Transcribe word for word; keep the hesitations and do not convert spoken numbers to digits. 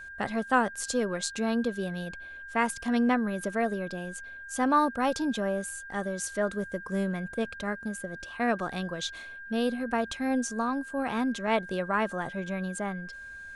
But her thoughts, too, were straying to Viamede, fast-coming memories of earlier days, some all bright and joyous, others filled with the gloom and thick darkness of a terrible anguish, made her by turns long for and dread the arrival at her journey's end.